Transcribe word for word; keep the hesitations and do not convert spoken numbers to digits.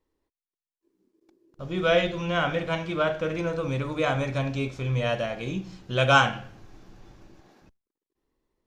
अभी भाई तुमने आमिर खान की बात कर दी ना, तो मेरे को भी आमिर खान की एक फिल्म याद आ गई, लगान।